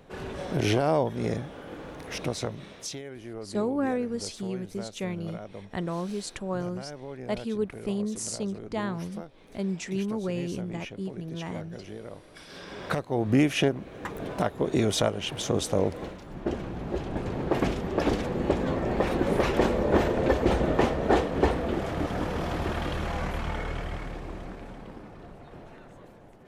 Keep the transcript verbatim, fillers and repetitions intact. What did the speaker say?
So weary was he with his journey and all his toils that he would fain sink down and dream away in that evening land. Kako u bivšem, tako i u sadašnjem sustavu.